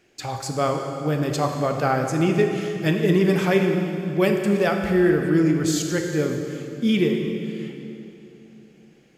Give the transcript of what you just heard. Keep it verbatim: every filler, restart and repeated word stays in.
talks about when they talk about diets. And even, and, and even Heidi went through that period of really restrictive eating.